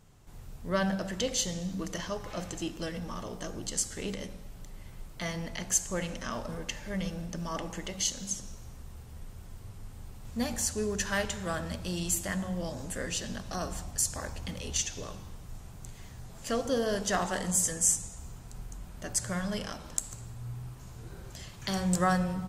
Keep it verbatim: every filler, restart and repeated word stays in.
run a prediction with the help of the deep learning model that we just created, and exporting out and returning the model predictions. Next, we will try to run a standalone version of Spark and H two O. Kill the Java instance that's currently up, and run